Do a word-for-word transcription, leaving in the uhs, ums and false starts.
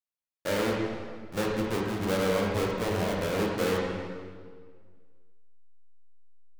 Most of the things that are on personal holidays, so